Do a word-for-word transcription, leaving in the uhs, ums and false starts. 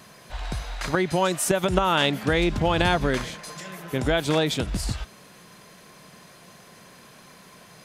three point seven nine grade point average. Congratulations.